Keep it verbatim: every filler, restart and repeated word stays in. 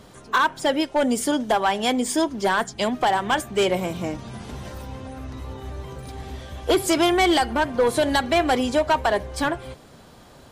आप सभी को निःशुल्क दवाइयाँ, निःशुल्क जांच एवं परामर्श दे रहे हैं। इस शिविर में लगभग दो सौ नब्बे मरीजों का परीक्षण